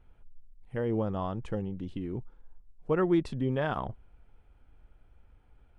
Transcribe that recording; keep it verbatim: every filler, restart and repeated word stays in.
Harry went on, turning to Hugh. "What are we to do now?"